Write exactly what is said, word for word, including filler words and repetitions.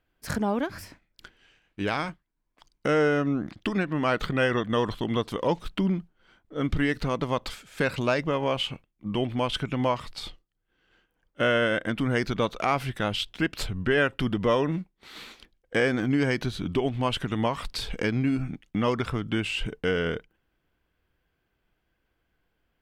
uitgenodigd? Ja, um, toen hebben we hem uitgenodigd omdat we ook toen een project hadden wat vergelijkbaar was. De ontmaskerde macht. Uh, en toen heette dat Afrika stripped bare to the bone. En nu heet het De Ontmaskerde Macht. En nu nodigen we dus uh,